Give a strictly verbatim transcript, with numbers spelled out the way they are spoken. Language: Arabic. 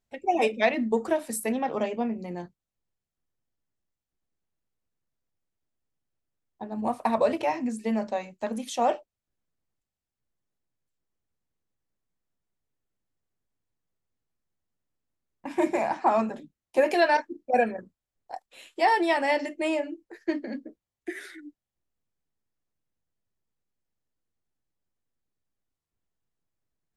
فاكرة هيتعرض بكرة في السينما القريبة مننا. أنا موافقة، هبقولك إيه، احجز لنا طيب تاخدي فشار. حاضر. كده كده أنا هاخد كراميل. يعني أنا الاتنين.